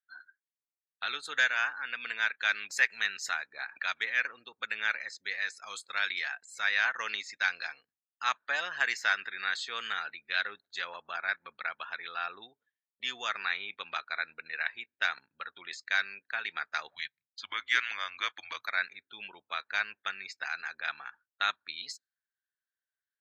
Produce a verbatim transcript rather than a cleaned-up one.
Halo saudara, Anda mendengarkan segmen Saga K B R untuk pendengar S B S Australia. Saya Roni Sitanggang. Apel Hari Santri Nasional di Garut, Jawa Barat beberapa hari lalu diwarnai pembakaran bendera hitam bertuliskan kalimat tauhid. Sebagian menganggap pembakaran itu merupakan penistaan agama. Tapi